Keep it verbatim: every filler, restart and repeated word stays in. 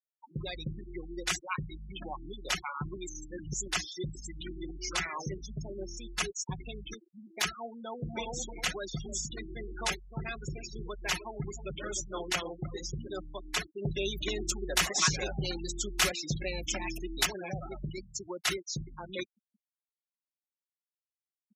I'm letting you your lips like that you want me to buy. Listen to shit that you can drown. Since you told me secrets, I can't get you down no more. Was you slipping coke? Conversation with that hoe was the first no no. This the fucking gave into the pressure. My nickname is too precious, fantastic. When I get to a bitch, I make